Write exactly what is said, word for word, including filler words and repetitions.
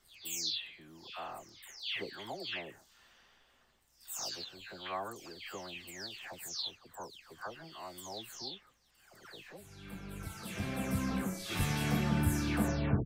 you to um, get your mold made. Uh, this has been Robert with Go Engineer, Technical Support Department on Mold Tools. Have a great day.